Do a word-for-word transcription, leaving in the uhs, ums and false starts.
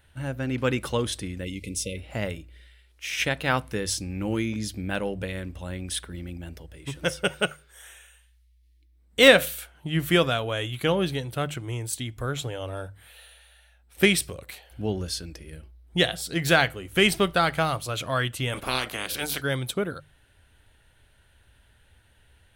have anybody close to you that you can say, hey, check out this noise metal band playing Screaming Mental Patients. If you feel that way, you can always get in touch with me and Steve personally on our Facebook. We'll listen to you. Yes, exactly. Facebook.com slash RATM podcast, Instagram and Twitter.